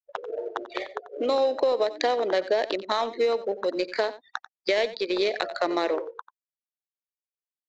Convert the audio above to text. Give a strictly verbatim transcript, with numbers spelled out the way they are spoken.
nubwo batabonaga impamvu yo guhunika byagiriye akamaro